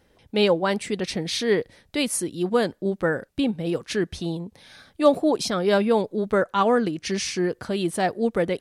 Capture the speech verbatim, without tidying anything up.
没有弯曲的城市。对此疑问 Uber 并没有置评。用户想要用 Uber Hourly 之时，可以在 Uber 的